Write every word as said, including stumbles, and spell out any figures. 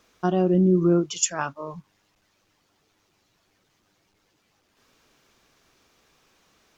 Sought out a new road to travel.